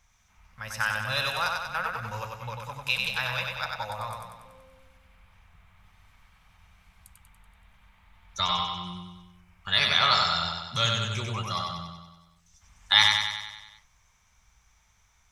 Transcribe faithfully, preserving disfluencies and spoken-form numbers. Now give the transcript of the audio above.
Mày xài là mê luôn á, nó rất là mượt, mượt không kém gì iOS của Apple đâu. Còn hồi nãy bảo là bên mình chung là còn à